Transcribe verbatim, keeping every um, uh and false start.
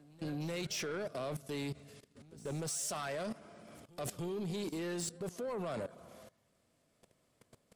nature of the, the Messiah, of whom he is the forerunner.